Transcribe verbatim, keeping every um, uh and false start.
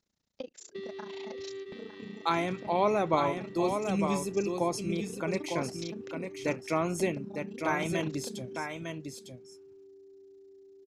I am all about am those all invisible about those cosmic invisible connections, cosmic connections that transcend that time and distance. Time and distance.